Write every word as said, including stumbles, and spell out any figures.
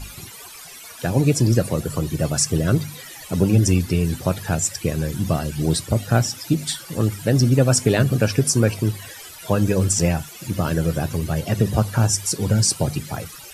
Darum geht es in dieser Folge von Wieder was gelernt. Abonnieren Sie den Podcast gerne überall, wo es Podcasts gibt. Und wenn Sie Wieder was gelernt unterstützen möchten, freuen wir uns sehr über eine Bewertung bei Apple Podcasts oder Spotify.